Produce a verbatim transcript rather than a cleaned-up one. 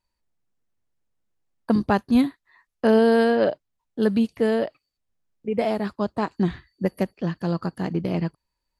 Tempatnya eh lebih ke di daerah kota. Nah, deket lah kalau kakak di daerah.